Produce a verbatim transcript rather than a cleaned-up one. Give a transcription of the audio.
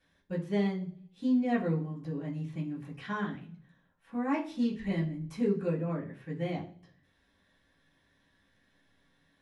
But then he never will do anything of the kind, for I keep him in too good order for that.